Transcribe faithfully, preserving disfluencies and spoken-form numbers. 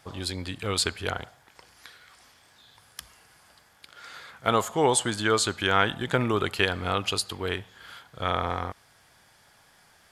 using the Earth A P I. And of course, with the Earth A P I, you can load a K M L just the way uh,